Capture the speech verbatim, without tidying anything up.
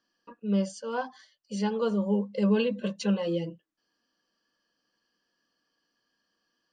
mezzoa izango dugu Eboli pertsonaian.